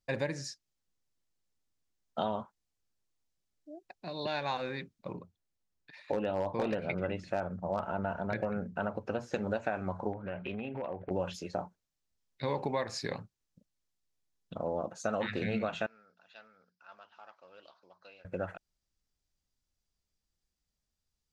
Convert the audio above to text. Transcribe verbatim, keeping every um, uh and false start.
الفاريز. اه. الله العظيم الله. قول هو هو خوليان الفاريز فعلا. هو انا انا كنت انا كنت بس المدافع المكروه ده انيجو او كوبارسي، صح؟ هو كوبارسي اه. هو بس انا قلت انيجو عشان عشان عمل حركه غير اخلاقيه كده.